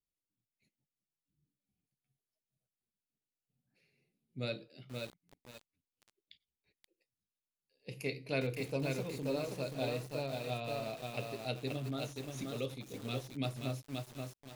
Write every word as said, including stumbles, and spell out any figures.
Vale, vale. Es que, claro, es que estamos claro, acostumbrados a, a, esta, a, a, a, a temas más psicológicos, más, más, más, más, más